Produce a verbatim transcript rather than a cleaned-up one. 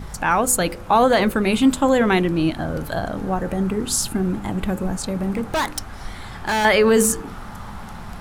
spouse. Like, all of that information totally reminded me of uh, waterbenders from Avatar: The Last Airbender. But uh, it was